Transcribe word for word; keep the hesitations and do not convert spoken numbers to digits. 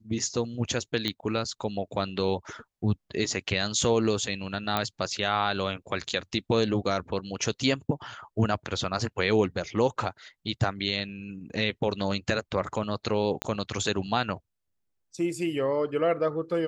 visto muchas películas como cuando u- eh, se quedan solos en una nave espacial o en cualquier tipo de lugar por mucho tiempo, una persona se puede volver loca y también eh, por no interactuar con otro, con otro ser humano. Sí, sí, yo, yo la verdad justo yo